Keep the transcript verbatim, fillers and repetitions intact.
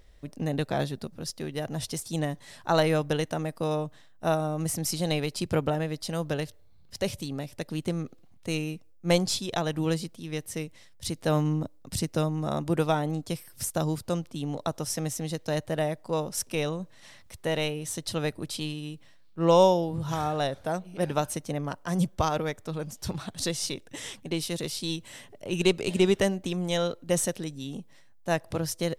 Nedokážu to prostě udělat, naštěstí ne. Ale jo, byly tam jako, uh, myslím si, že největší problémy většinou byly v, v těch týmech. Takový ty, ty menší, ale důležitý věci při tom, při tom budování těch vztahů v tom týmu. A to si myslím, že to je teda jako skill, který se člověk učí dlouhá léta, ve dvaceti nemá ani páru, jak tohle to má řešit. Když řeší, i kdyby, i kdyby ten tým měl deset lidí, tak prostě